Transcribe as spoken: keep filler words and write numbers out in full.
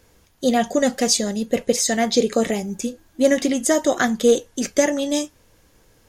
In alcune occasioni, per personaggi ricorrenti, viene utilizzato anche il termine